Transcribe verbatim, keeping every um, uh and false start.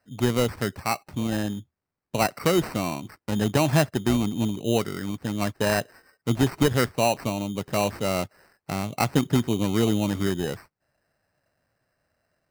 give us her top ten Black Crow songs, and they don't have to be in any order or anything like that, and just get her thoughts on them, because uh, uh, I think people are going to really want to hear this.